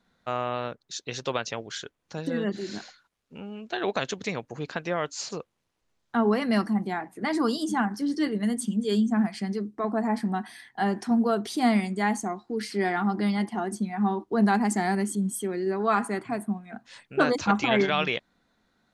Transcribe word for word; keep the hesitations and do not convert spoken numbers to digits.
呃，是也是豆瓣前五十，但是，对的，对的。嗯，但是我感觉这部电影我不会看第二次。啊，我也没有看第二次，但是我印象就是对里面的情节印象很深，就包括他什么呃，通过骗人家小护士，然后跟人家调情，然后问到他想要的信息，我觉得哇塞，太聪明了，特那他顶别想坏人。着这张脸。